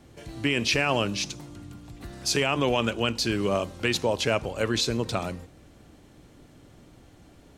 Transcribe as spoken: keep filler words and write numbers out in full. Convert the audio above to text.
Being challenged. See, I'm the one that went to uh, Baseball Chapel every single time.